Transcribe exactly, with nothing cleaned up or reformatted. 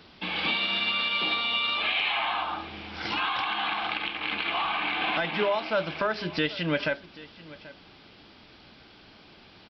I do also have the first edition, which I